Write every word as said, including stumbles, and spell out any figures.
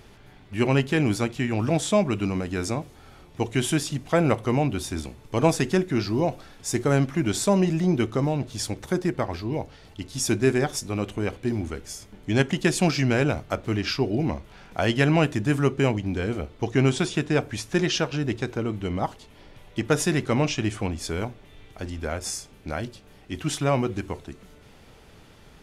durant lesquels nous accueillons l'ensemble de nos magasins pour que ceux-ci prennent leurs commandes de saison. Pendant ces quelques jours, c'est quand même plus de cent mille lignes de commandes qui sont traitées par jour et qui se déversent dans notre E R P Movex. Une application jumelle, appelée Showroom, a également été développée en WinDev pour que nos sociétaires puissent télécharger des catalogues de marques et passer les commandes chez les fournisseurs, Adidas, Nike, et tout cela en mode déporté.